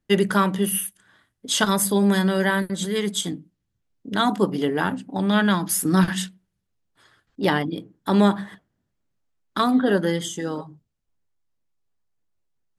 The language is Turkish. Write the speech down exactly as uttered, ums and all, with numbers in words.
Ve bir kampüs şanslı olmayan öğrenciler için ne yapabilirler? Onlar ne yapsınlar? Yani ama Ankara'da yaşıyor.